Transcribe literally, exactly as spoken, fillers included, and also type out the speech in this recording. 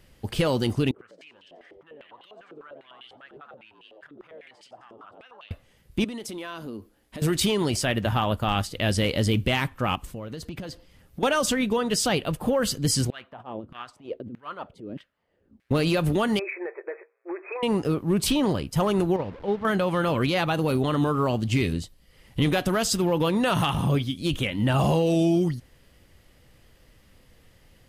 killed, including Chris Stevens. No, no, what goes over the red line is Mike Huckabee compared this to the Holocaust. By the way, Bibi Netanyahu has routinely cited the Holocaust as a as a backdrop for this, because what else are you going to cite? Of course, this is like the Holocaust, the, the run-up to it. Well, you have one nation that's, that's routinely, uh, routinely telling the world over and over and over, yeah, by the way, we want to murder all the Jews. And you've got the rest of the world going, no, you, you can't, no.